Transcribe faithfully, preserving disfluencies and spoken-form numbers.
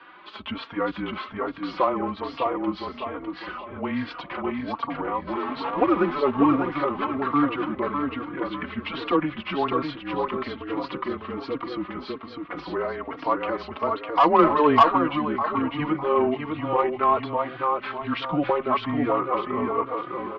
So just the idea, just the idea, silos on silos on campus, ways to kind ways of work around things. One of the things that I really want to kind of encourage everybody is if you're just starting to join us, and you're like, okay, we got to stick around for this episode because that's the way I am with podcasts. With podcasts, I want to really encourage you, encourage even though even you might not, might not, your school might not be a